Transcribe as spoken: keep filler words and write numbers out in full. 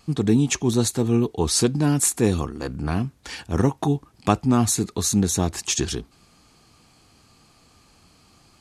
To deníčku zastavil o sedmnáctého ledna roku patnáct set osmdesát čtyři.